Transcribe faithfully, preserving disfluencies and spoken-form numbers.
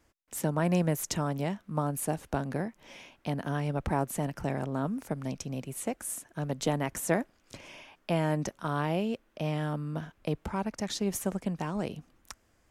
So my name is Tanya Monsef Bunger, and I am a proud Santa Clara alum from nineteen eighty-six. I'm a Gen Xer, and I am a product actually of Silicon Valley.